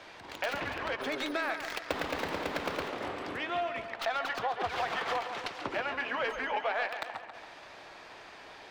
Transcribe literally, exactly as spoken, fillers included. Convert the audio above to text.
Enemy grip. Changing mags. Reloading. Enemy cluster strike across. Enemy U A V overhead.